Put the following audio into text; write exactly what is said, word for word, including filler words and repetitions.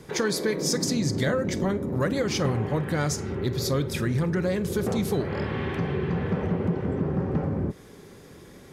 Retrospect sixties Garage Punk radio show and podcast, episode three hundred fifty-four.